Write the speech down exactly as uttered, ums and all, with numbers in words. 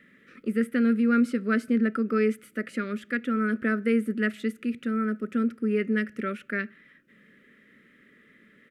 I zastanowiłam się właśnie, dla kogo jest ta książka, czy ona naprawdę jest dla wszystkich, czy ona na początku jednak troszkę